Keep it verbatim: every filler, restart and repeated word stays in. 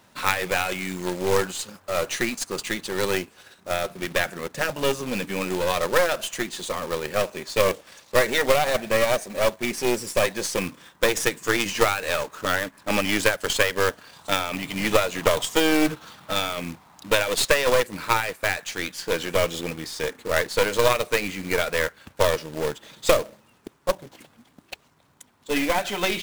high value rewards uh, treats, because treats are really uh, can be bad for the metabolism, and if you want to do a lot of reps, treats just aren't really healthy. So right here, what I have today, I have some elk pieces. It's like just some basic freeze-dried elk, right? I'm going to use that for savor. Um, you can utilize your dog's food, um, but I would stay away from high-fat treats because your dog is going to be sick, right? So there's a lot of things you can get out there as far as rewards. So, okay. So you got your leash.